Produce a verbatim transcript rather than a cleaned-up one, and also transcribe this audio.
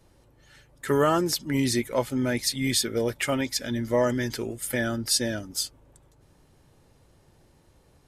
Curran's music often makes use of electronics and environmental found sounds.